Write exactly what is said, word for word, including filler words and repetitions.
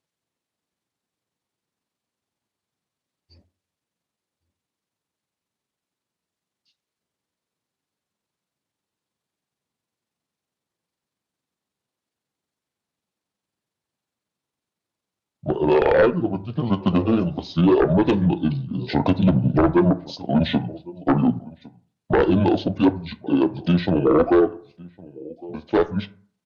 عادي هو بيديك الاتجاهين، بس هي عامة الشركات اللي اللي هو دايما ما بتستخدمش الطريقة دي، مع إن أصلا في أبلكيشن ومواقع بتدفع فلوس